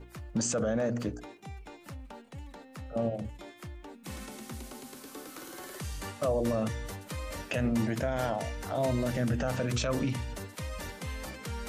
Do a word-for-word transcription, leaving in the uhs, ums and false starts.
من السبعينات كده. اه. اه والله. كان بتاع اه والله كان بتاع فريد شوقي.